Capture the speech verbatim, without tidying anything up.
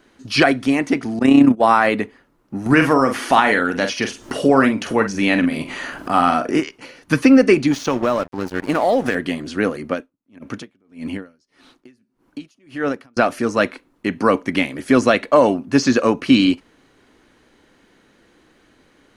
gigantic lane-wide river of fire that's just pouring towards the enemy. Uh, it, the thing that they do so well at Blizzard, in all of their games really, but you know particularly in Heroes, is each new hero that comes out feels like it broke the game. It feels like, oh, this is O P.